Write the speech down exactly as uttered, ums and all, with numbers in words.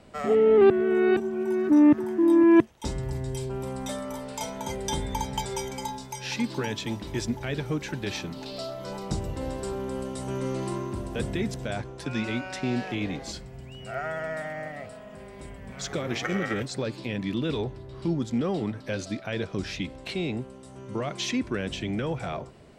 Sheep ranching is an Idaho tradition that dates back to the eighteen eighties. Scottish immigrants like Andy Little, who was known as the Idaho Sheep King, brought sheep ranching know-how